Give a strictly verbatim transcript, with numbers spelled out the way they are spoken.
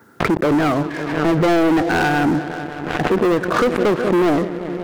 people know. And then um, I think it was Crystal Smith